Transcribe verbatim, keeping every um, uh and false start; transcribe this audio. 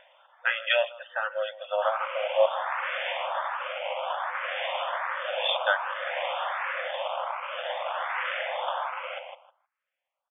و اینجاست که سرمایه گذاران آغاز نوشتن.